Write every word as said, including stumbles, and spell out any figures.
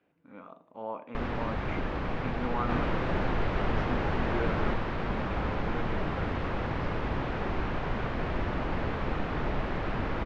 Yeah, or anyone treat anyone as inferior even if